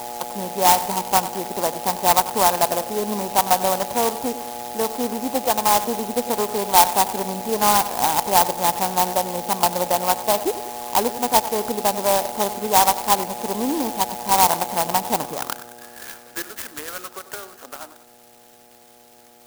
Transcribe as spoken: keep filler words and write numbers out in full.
මේ ව්‍යාජ සංකේතයට වැඩි සංඛ්‍යාවක් තුවාල ලැබලා තියෙන මේ සම්බන්ධ වන ප්‍රවෘත්ති ලෝකයේ විවිධ ජනමාධ්‍ය විවිධ ස්වරූපයෙන් වාර්තා කරමින් තියෙනවා. අපේ ආදරණීය සංගම් මේ සම්බන්ධව දැනුවත් ඇති අලුත්ම තත්ත්වය පිළිබඳව ප්‍රතික්‍රියාවක් කාලීන කරමින් මේ සාකච්ඡාව ආරම්භ කරන්න මම කැමතියි.